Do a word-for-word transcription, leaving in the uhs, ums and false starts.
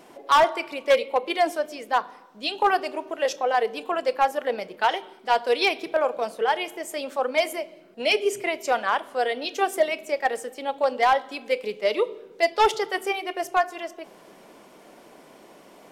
alte criterii, copii însoțiți, da, dincolo de grupurile școlare, dincolo de cazurile medicale, datoria echipelor consulare este să informeze nediscreționar, fără nicio selecție care să țină cont de alt tip de criteriu, pe toți cetățenii de pe spațiul respectiv.